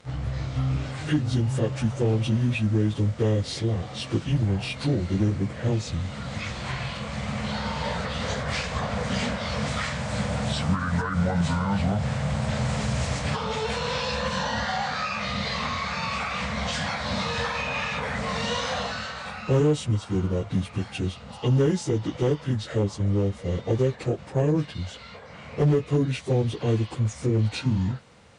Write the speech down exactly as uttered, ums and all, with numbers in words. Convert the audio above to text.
Pigs in factory farms are usually raised on bare slats, but even on straw they don't look healthy. It's really lame ones in here as well. I asked Smithfield about these pictures, and they said that their pigs' health and welfare are their top priorities, and their Polish farms either conform to